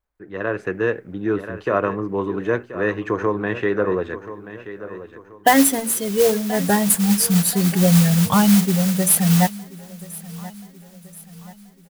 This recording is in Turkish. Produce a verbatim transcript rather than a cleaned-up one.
Gererse de biliyorsun ki aramız bozulacak ve hiç hoş olmayan şeyler olacak. Ben seni seviyorum ve ben sana sonsuz güveniyorum. Aynı dilimde senden.